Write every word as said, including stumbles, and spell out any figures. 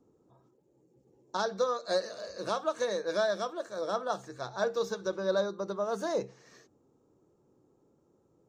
רב לכם, רב לך, סליחה, אל תוסף דבר אליי עוד בדבר הזה.